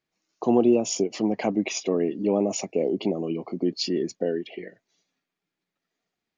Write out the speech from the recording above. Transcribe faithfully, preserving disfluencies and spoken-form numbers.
Komoriyasu from the kabuki story Yowanasake Ukina no Yokoguchi is buried here.